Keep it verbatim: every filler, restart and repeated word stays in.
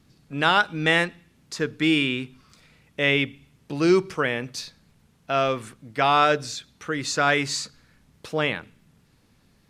not meant to be a blueprint of God's precise plan.